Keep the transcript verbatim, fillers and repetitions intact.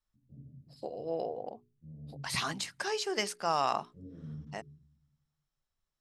ほう。ほさんじゅっかい以上ですか。え、